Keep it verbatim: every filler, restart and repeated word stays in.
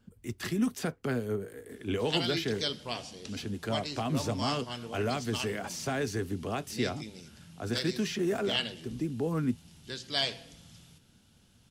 התחילו קצת, לאור העובדה שמה שנקרא, פעם זמר עלה וזה עשה איזה ויברציה, אז החליטו שיאללה, אתם יודעים, בואו נ...